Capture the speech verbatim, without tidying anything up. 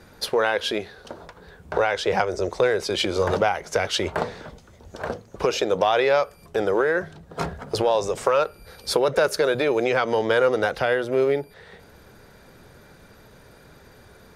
So we're actually, we're actually having some clearance issues on the back. It's actually pushing the body up in the rear as well as the front. So what that's going to do when you have momentum and that tire's moving,